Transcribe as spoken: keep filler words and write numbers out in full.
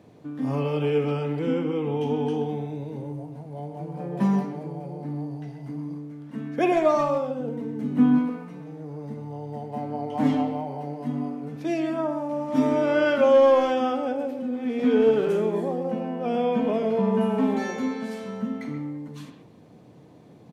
하나님 급으로 필요한